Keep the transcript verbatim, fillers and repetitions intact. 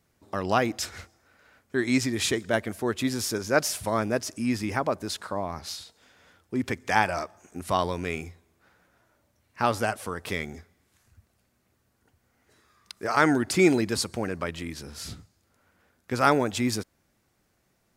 are light. They're easy to shake back and forth. Jesus says, that's fun, that's easy. How about this cross? Will you pick that up and follow me? How's that for a king? I'm routinely disappointed by Jesus because I want Jesus